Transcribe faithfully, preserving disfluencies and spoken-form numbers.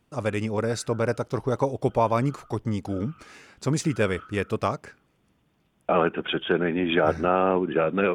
A vedení O D S to bere tak trochu jako okopávání k kotníků. Co myslíte vy? Je to tak? Ale to přece není žádná, žádné